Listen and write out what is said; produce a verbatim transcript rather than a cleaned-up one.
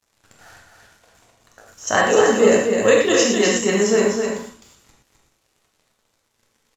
салют сбер выключи детский режим